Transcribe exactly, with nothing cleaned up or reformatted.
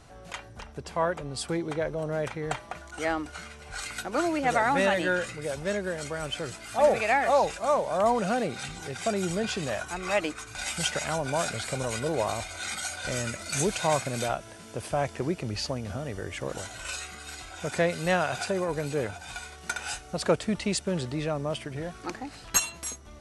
the tart and the sweet we got going right here. Yum. I remember we have we our own vinegar, honey. We got vinegar and brown sugar. Oh, we get ours? oh, oh, our own honey. It's funny you mentioned that. I'm ready. Mister Alan Martin is coming over in a little while, and we're talking about the fact that we can be slinging honey very shortly. Okay, now I'll tell you what we're going to do. Let's go two teaspoons of Dijon mustard here. Okay.